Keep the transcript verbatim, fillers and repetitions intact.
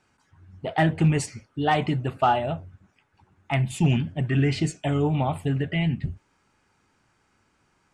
The alchemist lighted the fire, and soon a delicious aroma filled the tent.